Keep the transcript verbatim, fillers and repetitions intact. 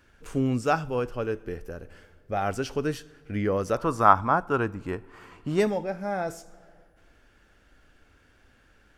پونزده واحد حالت بهتره. ورزش خودش ریاضت و زحمت داره دیگه. یه موقع هست